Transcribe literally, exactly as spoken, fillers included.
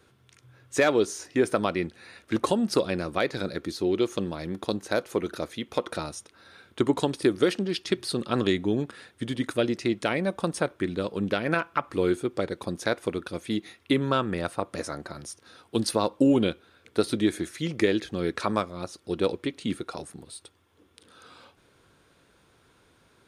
Servus, hier ist der Martin. Willkommen zu einer weiteren Episode von meinem Konzertfotografie-Podcast. Du bekommst hier wöchentlich Tipps und Anregungen, wie du die Qualität deiner Konzertbilder und deiner Abläufe bei der Konzertfotografie immer mehr verbessern kannst. Und zwar ohne, dass du dir für viel Geld neue Kameras oder Objektive kaufen musst.